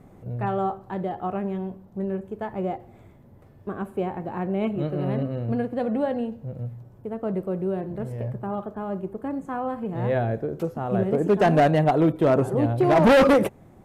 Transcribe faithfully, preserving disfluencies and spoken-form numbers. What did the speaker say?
Hmm. Kalau ada orang yang menurut kita agak, maaf ya, agak aneh gitu hmm, kan, hmm, hmm. menurut kita berdua nih, hmm. kita kode-kodean, terus yeah. kayak ketawa-ketawa gitu kan salah ya. Iya, itu itu salah, itu, itu candaan yang nggak lucu harusnya, nggak boleh.